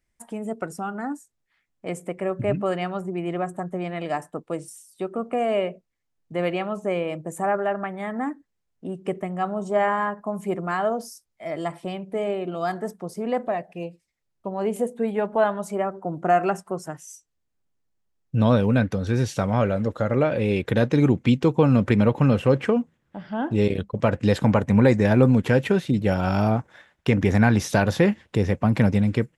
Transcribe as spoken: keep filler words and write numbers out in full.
quince personas, este, creo que uh-huh. podríamos dividir bastante bien el gasto. Pues yo creo que deberíamos de empezar a hablar mañana y que tengamos ya confirmados eh, la gente lo antes posible para que, como dices tú y yo, podamos ir a comprar las cosas. No, de una, entonces estamos hablando, Carla. Eh, créate el grupito con lo, primero con los ocho. Ajá. Eh, compart- les compartimos la idea a los muchachos y ya que empiecen a alistarse, que sepan que no tienen que